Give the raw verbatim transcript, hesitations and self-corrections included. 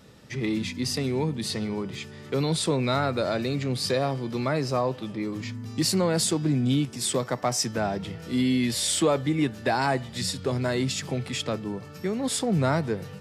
reis e Senhor dos senhores. Eu não sou nada além de um servo do mais alto Deus. Isso não é sobre Nick e sua capacidade e sua habilidade de se tornar este conquistador. Eu não sou nada.